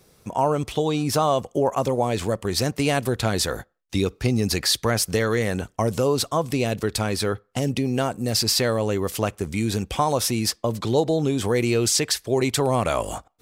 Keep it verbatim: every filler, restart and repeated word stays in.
are employees of or otherwise represent the advertiser. The opinions expressed therein are those of the advertiser and do not necessarily reflect the views and policies of Global News Radio six forty Toronto.